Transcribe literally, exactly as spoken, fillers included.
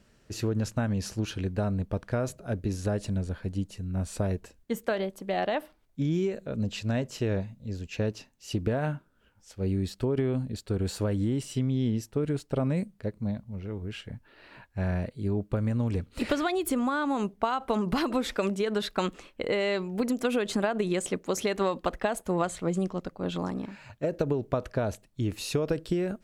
Сегодня с нами и слушали данный подкаст, обязательно заходите на сайт История тебя РФ и начинайте изучать себя, свою историю, историю своей семьи, историю страны, как мы уже выше э, и упомянули. И позвоните мамам, папам, бабушкам, дедушкам. Э, будем тоже очень рады, если после этого подкаста у вас возникло такое желание. Это был подкаст «И все-таки».